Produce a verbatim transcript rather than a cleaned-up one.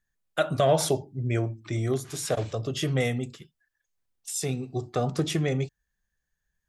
Ah, nossa, meu Deus do céu, o tanto de meme que. Sim, o tanto de meme.